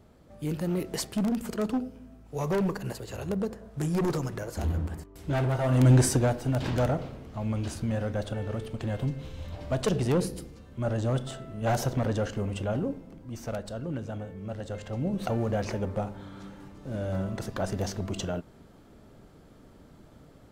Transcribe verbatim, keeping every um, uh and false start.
የኢንተርኔት ስፒዱን ፍጥረቱ ዋጋውን መቀነስ መቻል አለበት በየቦታው መዳረስ አለበት ምናልባት አሁን የመንግስት ስጋትን አትጋራ አሁን መንግስት የሚያደርጋቸው ነገሮች ምክንያቱም በአጭር ጊዜ ውስጥ መረጃዎች የሐሰት መረጃዎች ሊሆኑ ይችላሉ ይሰራጫሉ እነዛ መረጃዎች ደግሞ ሰው ወደ አልተገባ እንቅስቃሴ ሊያስገቡ ይችላሉ